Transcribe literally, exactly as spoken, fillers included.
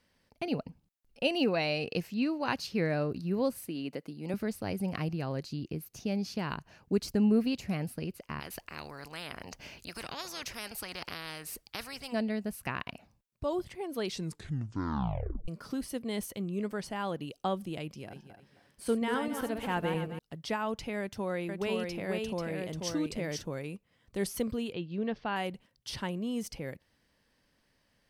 anyone. Anyway, if you watch Hero, you will see that the universalizing ideology is 天下, which the movie translates as our land. You could also translate it as everything under the sky. Both translations convey inclusiveness and universality of the idea. So now instead of having a Zhao territory, Wei territory, and Chu territory, there's simply a unified Chinese territory.